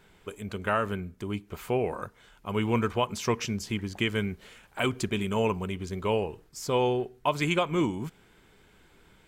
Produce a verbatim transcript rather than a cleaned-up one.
in Dungarvan the week before, and we wondered what instructions he was given out to Billy Nolan when he was in goal. So obviously he got moved.